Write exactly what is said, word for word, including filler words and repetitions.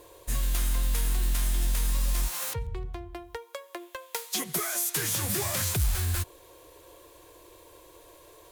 Your best is your worst.